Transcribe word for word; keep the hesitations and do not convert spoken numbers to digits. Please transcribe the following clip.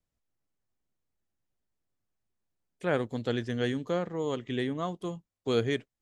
Claro, con tal y tenga ahí un carro, alquile un auto, puedes ir.